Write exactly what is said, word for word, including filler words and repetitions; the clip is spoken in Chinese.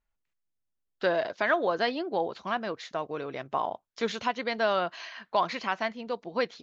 对，反正我在英国，我从来没有吃到过榴莲包，就是它这边的广式茶餐厅都不会提